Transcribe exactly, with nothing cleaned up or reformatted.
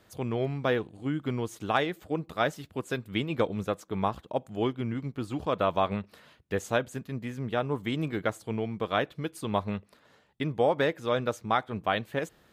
Gastronomen bei Rügenuss Live rund dreißig Prozent weniger Umsatz gemacht, obwohl genügend Besucher da waren. Deshalb sind in diesem Jahr nur wenige Gastronomen bereit, mitzumachen. In Borbeck sollen das Markt- und Weinfest